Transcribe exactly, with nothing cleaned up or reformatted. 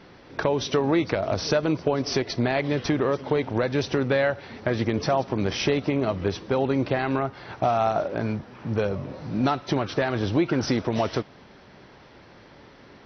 Costa Rica, a seven point six magnitude earthquake registered there, as you can tell from the shaking of this building camera, uh, and the not too much damage as we can see from what took